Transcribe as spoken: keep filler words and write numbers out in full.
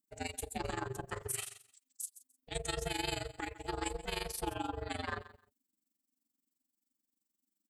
pero yo me lo toca hacer. Entonces prácticamente solo me la